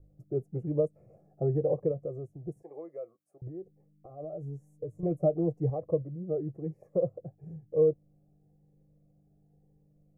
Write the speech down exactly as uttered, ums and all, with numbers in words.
was du jetzt beschrieben hast, aber ich hätte auch gedacht, dass es ein bisschen ruhiger zugeht. Aber es, ist, es sind jetzt halt nur noch die Hardcore-Believer übrig. Und